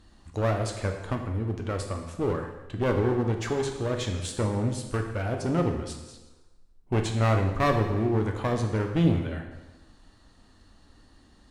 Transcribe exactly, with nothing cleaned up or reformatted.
Glass kept company with the dust on the floor, together with a choice collection of stones, brickbats, and other missiles, which not improbably were the cause of their being there.